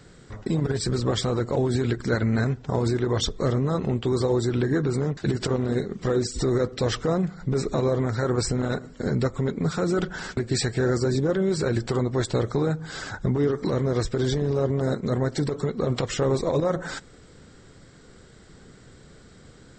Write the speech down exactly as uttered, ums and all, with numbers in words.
Eң birinchi biz boshladik avuzirliklaridan, avuzirlik boshliqlaridan o'n to'qqiz avuzirligi bizning elektronniy pravительствоga toshgan. Biz ularning har birisini dokumentni hozir kecha qog'ozda jibaramiz, elektron pochta orqali buyruqlarni, распоряженияларni, normativ dokumentlarni topshiramiz. Ular